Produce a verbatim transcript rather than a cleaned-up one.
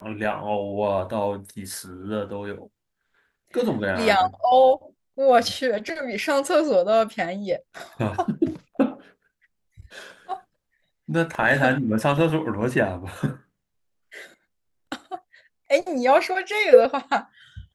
两欧啊到几十的都有，各种各样两的。欧，我去，这比上厕所都要便宜。那谈一谈你们上厕所多少钱吧？哎，你要说这个的话，